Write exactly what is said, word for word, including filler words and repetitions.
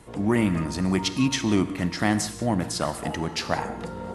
Rings in which each loop can transform itself into a trap.